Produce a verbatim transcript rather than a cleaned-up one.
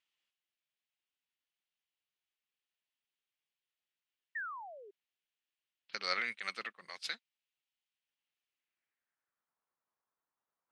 ¿Saludar a alguien que no te reconoce?